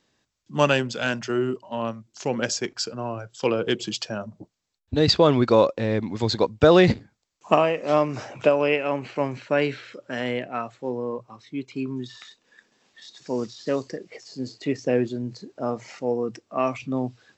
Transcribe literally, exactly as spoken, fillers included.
My name's Andrew. I'm from Essex and I follow Ipswich Town. Nice one. We got. Um, we've also got Billy. Hi, I'm Billy. I'm from Fife. Uh, I follow a few teams. Just followed Celtic since two thousand. I've followed Arsenal